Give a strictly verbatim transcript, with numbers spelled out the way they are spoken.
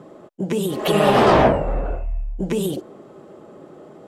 B K B